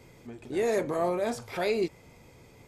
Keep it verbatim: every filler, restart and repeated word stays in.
Yeah, bro, that's crazy.